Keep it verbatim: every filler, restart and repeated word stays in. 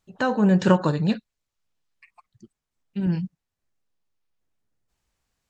있다고는 들었거든요. 음.